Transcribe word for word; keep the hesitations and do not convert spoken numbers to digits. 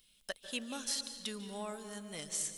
But he must do more than this.